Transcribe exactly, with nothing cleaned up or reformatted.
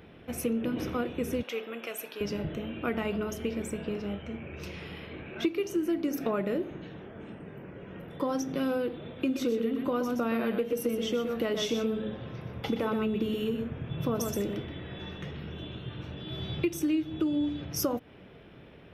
Symptoms और इसे treatment कैसे किए जाते हैं और डायग्नोस भी कैसे किए जाते हैं। Rickets is a disorder caused uh, in children caused by a deficiency of calcium, vitamin D, phosphate. It's lead to soft